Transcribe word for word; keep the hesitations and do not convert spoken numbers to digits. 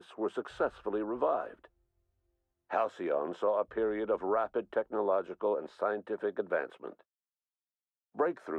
were successfully revived. Halcyon saw a period of rapid technological and scientific advancement. Breakthrough